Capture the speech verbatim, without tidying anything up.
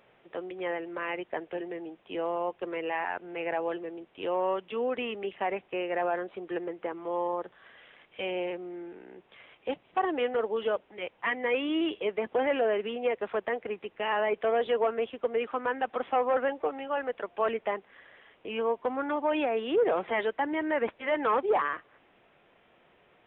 cantó en Viña del Mar y cantó Él me mintió, que me la me grabó Él me mintió, Yuri y Mijares que grabaron Simplemente Amor. Eh, es para mí un orgullo. Eh, Anaí, eh, después de lo del Viña, que fue tan criticada y todo, llegó a México, me dijo, Amanda, por favor, ven conmigo al Metropolitan. Y digo, ¿cómo no voy a ir? O sea, yo también me vestí de novia.